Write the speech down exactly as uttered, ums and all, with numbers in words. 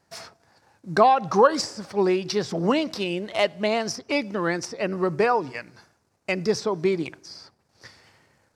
God gracefully just winking at man's ignorance and rebellion and disobedience.